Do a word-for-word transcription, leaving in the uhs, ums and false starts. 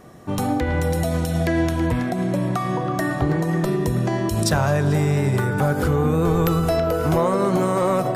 চালি বাকু মন